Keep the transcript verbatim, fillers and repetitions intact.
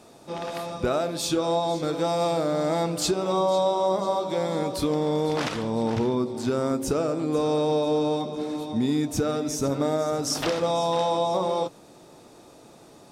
در شام غم چراغ تو حجت الله، می ترسم از فراق